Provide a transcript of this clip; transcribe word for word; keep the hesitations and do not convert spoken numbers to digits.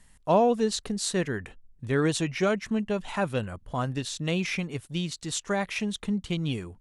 All this considered, there is a judgment of heaven upon this nation if these distractions continue,